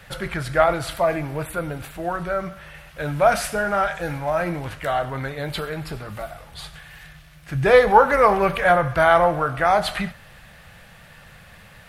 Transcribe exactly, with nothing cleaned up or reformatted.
It's because God is fighting with them and for them, unless they're not in line with God when they enter into their battles. Today, we're going to look at a battle where God's people